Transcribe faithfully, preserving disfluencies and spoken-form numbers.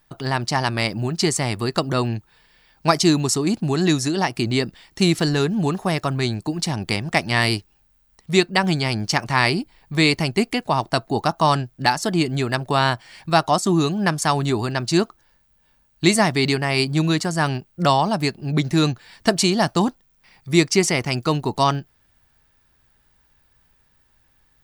làm cha làm mẹ muốn chia sẻ với cộng đồng. Ngoại trừ một số ít muốn lưu giữ lại kỷ niệm thì phần lớn muốn khoe con mình cũng chẳng kém cạnh ai. Việc đăng hình ảnh trạng thái về thành tích kết quả học tập của các con đã xuất hiện nhiều năm qua và có xu hướng năm sau nhiều hơn năm trước. Lý giải về điều này, nhiều người cho rằng đó là việc bình thường, thậm chí là tốt. Việc chia sẻ thành công của con